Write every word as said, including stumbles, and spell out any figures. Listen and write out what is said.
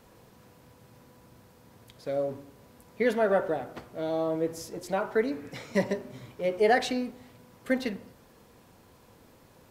So here's my rep wrap. Um, it's, it's not pretty. it, it actually printed